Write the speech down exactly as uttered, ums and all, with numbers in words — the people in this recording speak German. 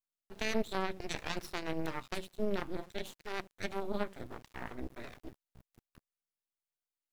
Dann sollten die einzelnen Nachrichten nach Möglichkeit wiederholt übertragen werden.